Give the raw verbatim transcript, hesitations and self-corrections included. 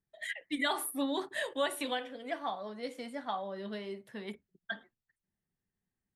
比较俗。我喜欢成绩好的，我觉得学习好我就会特别喜欢。